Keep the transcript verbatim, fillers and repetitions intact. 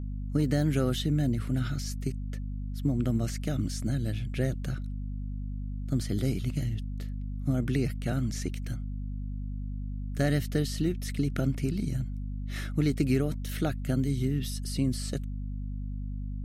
och i den rör sig människorna hastigt som om de var skamsna eller rädda. De ser löjliga ut och har bleka ansikten. Därefter sluts klippan till igen och lite grått flackande ljus syns ett